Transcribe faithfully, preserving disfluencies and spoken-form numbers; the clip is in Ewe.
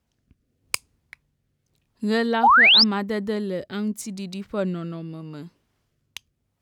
Ʋe la ƒe amadede le aŋutiɖiɖi ƒe nɔnɔme me.